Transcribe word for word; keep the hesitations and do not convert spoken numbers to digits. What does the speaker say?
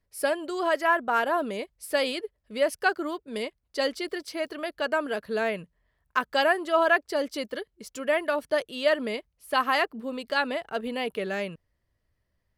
सन दू हजार बारह मे सईद वयस्कक रूपमे चलचित्र क्षेत्रमे कदम रखलनि आ करण जौहरक चलचित्र स्टुडेन्ट ऑफ द ईयर मे सहायक भूमिकामे अभिनय कयलनि।